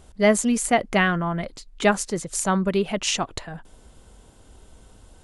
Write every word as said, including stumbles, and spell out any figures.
Leslie sat down on it, just as if somebody had shot her.